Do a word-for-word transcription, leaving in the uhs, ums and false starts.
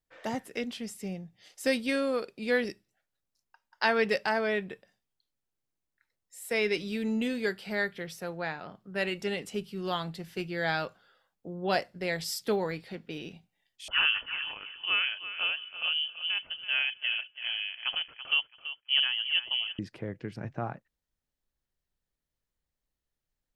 That's interesting. So you you're I would I would say that you knew your character so well that it didn't take you long to figure out what their story could be. These characters, I thought